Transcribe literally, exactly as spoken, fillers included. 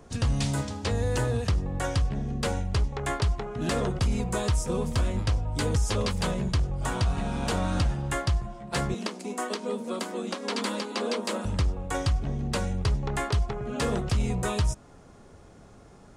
Yeah. Low key but so fine, you're so fine. Ah, I be looking all over for you, my lover. Low key but